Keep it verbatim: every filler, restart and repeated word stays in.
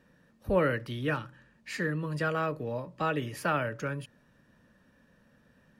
霍尔迪亚是孟加拉国巴里萨尔专区